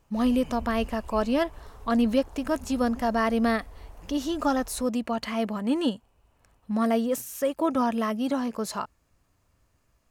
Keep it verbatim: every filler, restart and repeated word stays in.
मैले तपाईँका करियर अनि व्यक्तिगत जीवनका बारेमा केही गलत सोधिपठाएँ भने नि? मलाई यसैको डर लागिरहेको छ।